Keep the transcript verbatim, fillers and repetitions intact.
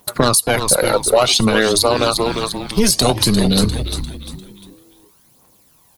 prospect. I watched him in Arizona. He's dope to me, man.